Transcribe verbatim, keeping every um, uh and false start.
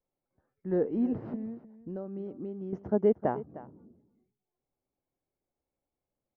Le il fut nommé ministre d'État.